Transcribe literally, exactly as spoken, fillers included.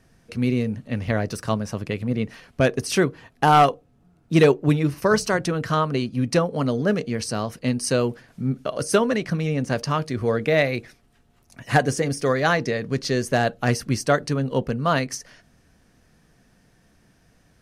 comedian, and here I just call myself a gay comedian, but it's true. Uh, you know, when you first start doing comedy, you don't want to limit yourself. And so, so many comedians I've talked to who are gay had the same story I did, which is that I, we start doing open mics.